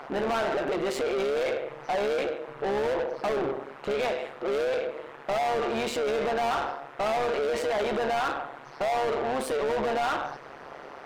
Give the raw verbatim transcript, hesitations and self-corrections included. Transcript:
निर्माण करते हैं, जैसे ए, ऐ, ओ, औ, ठीक है। तो ए और ई से ए बना, और ए से आई बना, और ऊ से ओ बना,